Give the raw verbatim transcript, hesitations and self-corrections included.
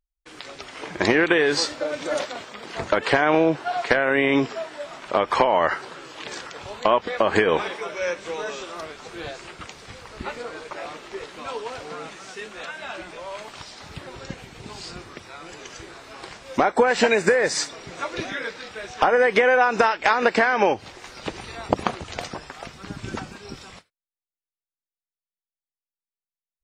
And here it is, a camel carrying a car up a hill. My question is this: how did they get it on the, on the camel?